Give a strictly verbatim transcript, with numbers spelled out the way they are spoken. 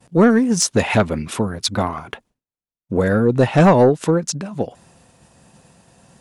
Where is the heaven for its God? Where the hell for its devil?